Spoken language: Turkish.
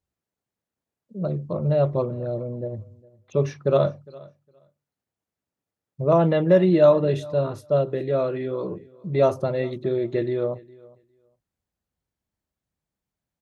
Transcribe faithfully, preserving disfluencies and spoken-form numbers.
Vallahi ne yapalım ya ben de. Çok şükür. ha- Ve annemler iyi ya. O da işte hasta, beli ağrıyor. Bir hastaneye gidiyor, geliyor.